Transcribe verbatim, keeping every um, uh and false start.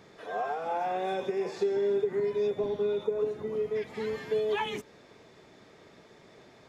Ah, het is uh, de groene van uh, Bellamy met Team.